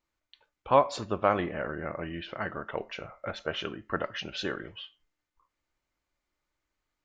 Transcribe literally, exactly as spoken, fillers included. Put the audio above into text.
Parts of the valley area are used for agriculture, especially production of cereals.